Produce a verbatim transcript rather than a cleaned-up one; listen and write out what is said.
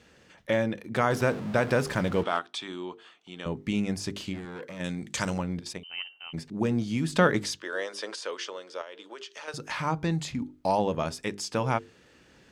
And guys, that, that does kind of go back to, you know, being insecure and kind of wanting to say things. When you start experiencing social anxiety, which has happened to all of us, it still happens.